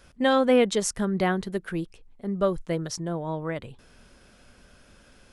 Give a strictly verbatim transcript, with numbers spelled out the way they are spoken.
No, they had just come down to the creek, and both they must know already.